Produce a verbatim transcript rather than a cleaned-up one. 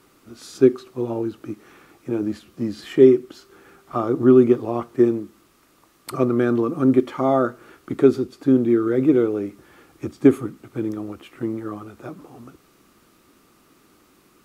The sixth will always be, you know, these, these shapes uh, really get locked in on the mandolin. On guitar, because it's tuned irregularly, it's different depending on what string you're on at that moment.